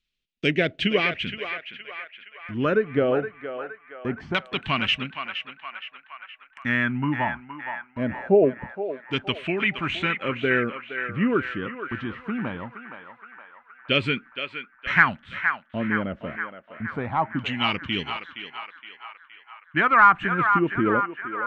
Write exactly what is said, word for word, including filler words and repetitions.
They've got two They've options. Got two options. Let it go, Let it go. accept the punishment, punishment, punishment, and move on. And, move on. and hope, hope that the forty percent of their viewership, which is female, doesn't doesn't pounce on the N F L and say, how could you not appeal that? The other option is to appeal it.